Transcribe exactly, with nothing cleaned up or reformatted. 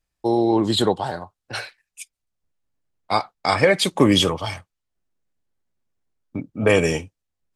위주로 봐요. 아, 아, 해외 축구 위주로 봐요. 음, 네네.